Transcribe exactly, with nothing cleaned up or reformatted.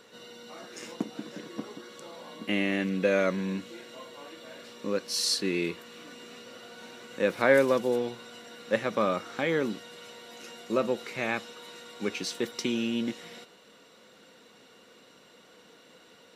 And um, let's see. They have higher level. They have a higher level cap, which is fifteen.